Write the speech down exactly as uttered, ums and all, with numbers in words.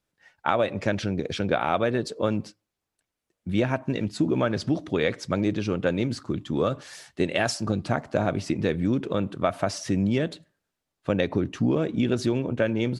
arbeiten kann, schon, schon gearbeitet. Und wir hatten im Zuge meines Buchprojekts Magnetische Unternehmenskultur den ersten Kontakt, da habe ich sie interviewt und war fasziniert von der Kultur ihres jungen Unternehmens